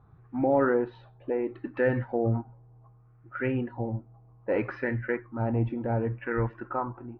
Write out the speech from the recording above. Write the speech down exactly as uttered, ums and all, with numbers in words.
Morris played Denholm Reynholm, the eccentric managing director of the company.